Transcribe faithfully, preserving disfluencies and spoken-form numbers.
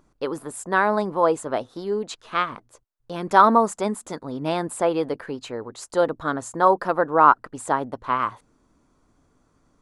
It was the snarling voice of a huge cat. And almost instantly, Nan sighted the creature, which stood upon a snow-covered rock beside the path.